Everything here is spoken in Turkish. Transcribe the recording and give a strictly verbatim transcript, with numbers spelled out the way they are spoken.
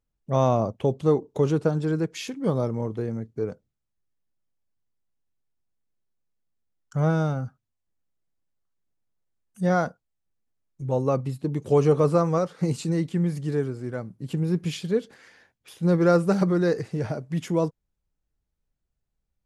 Aa, topla koca tencerede pişirmiyorlar mı orada yemekleri? Ha, ya vallahi bizde bir koca kazan var. İçine ikimiz gireriz İrem. İkimizi pişirir. Üstüne biraz daha böyle ya bir çuval